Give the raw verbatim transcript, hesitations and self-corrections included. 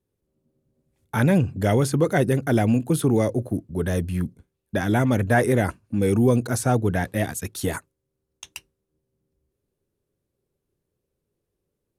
A nan ga wasu baƙaƙen alamun kusurwa uku guda biyu da alamar da'ira mai ruwan ƙasa guda ɗaya a tsakiya.